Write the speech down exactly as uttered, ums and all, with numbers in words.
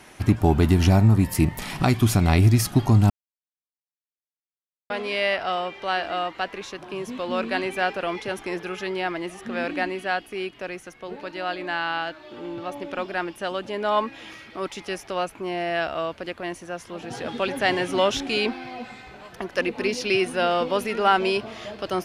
Po obede v Žarnovici. Aj tu sa na ihrisku koná. Patrí všetkým spoluorganizátorom, občianskym združeniam a neziskovej organizácií, ktorí sa spolu podielali na vlastne programe celodennom. Určite sú to vlastne poďakovanie si zaslúži policajné zložky, ktorí prišli s vozidlami, potom